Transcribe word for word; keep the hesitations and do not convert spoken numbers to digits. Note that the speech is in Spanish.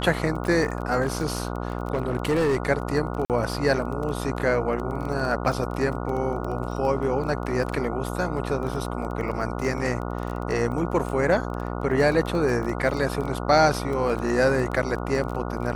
mucha gente a veces cuando le quiere dedicar tiempo así a la música o algún pasatiempo o un hobby o una actividad que le gusta, muchas veces como que lo mantiene eh, muy por fuera, pero ya el hecho de dedicarle así un espacio, de ya dedicarle tiempo, tener